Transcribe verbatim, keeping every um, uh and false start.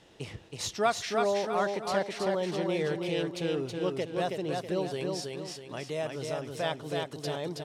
A structural, structural architectural, architectural engineer, engineer came to look at Bethany's buildings. buildings. My dad My was dad on the faculty at the time.